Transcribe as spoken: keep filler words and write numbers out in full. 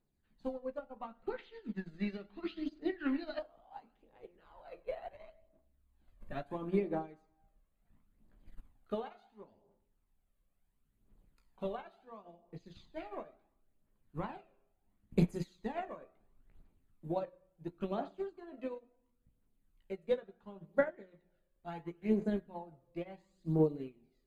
So when we talk about Cushing's disease or Cushing's syndrome, you're like, oh, I, I know, I get it. That's why I'm here, guys. Cholesterol. Cholesterol is a steroid, right? It's a steroid. What the cholesterol is going to do, it's going to be converted by the enzyme called desmolase.